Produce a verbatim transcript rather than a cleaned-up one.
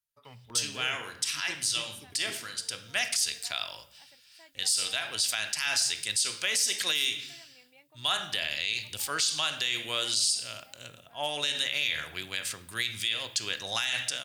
two-hour time zone difference to Mexico. And so that was fantastic. And so basically, Monday, the first Monday was uh, all in the air. We went from Greenville to Atlanta.